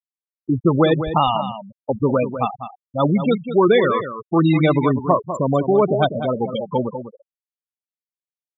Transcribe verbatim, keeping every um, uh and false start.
is the red palm of the red palm. Now, we just were there for the Eating Evergreen Park. So I'm like, well, what the heck? I got to go back over there.